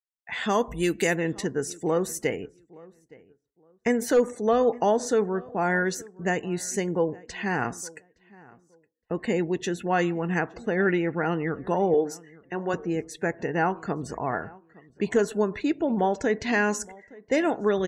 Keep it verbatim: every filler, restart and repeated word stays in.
help you get into this flow state. And so flow also requires that you single task, okay, which is why you want to have clarity around your goals and what the expected outcomes are. Because when people multitask, they don't really